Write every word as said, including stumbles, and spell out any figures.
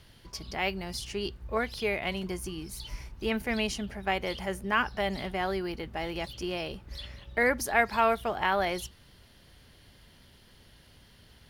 to diagnose, treat, or cure any disease. The information provided has not been evaluated by the F D A. Herbs are powerful allies